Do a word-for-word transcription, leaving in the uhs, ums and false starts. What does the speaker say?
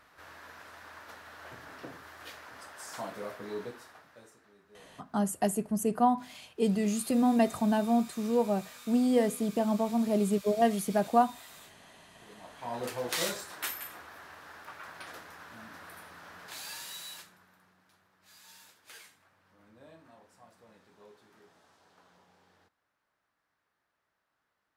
Assez conséquent et de justement mettre en avant toujours, euh, oui, euh, c'est hyper important de réaliser vos rêves, je sais pas quoi.